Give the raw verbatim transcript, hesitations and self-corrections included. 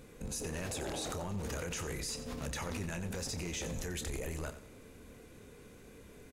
And answers gone without a trace. A Target nine investigation Thursday at eleven.